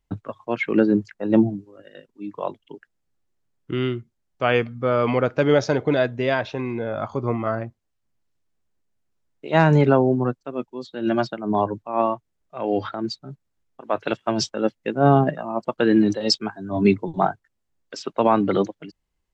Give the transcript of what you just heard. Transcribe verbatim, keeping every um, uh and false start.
ما تتأخرش ولازم تكلمهم و- ويجوا على طول. امم. طيب آه، مرتبي مثلا يكون قد ايه عشان آه، اخدهم معايا؟ يعني لو مرتبك وصل لمثلا أربعة أو خمسة، أربعة آلاف خمسة آلاف كده، أعتقد إن ده يسمح إنهم يجوا معاك، بس طبعا بالإضافة